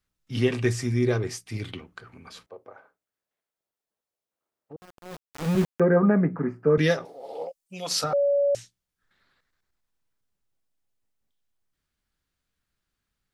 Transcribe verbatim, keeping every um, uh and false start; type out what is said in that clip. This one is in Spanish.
y él decide ir a vestirlo, cabrón, a su papá. Una historia, una microhistoria, oh, no sabes.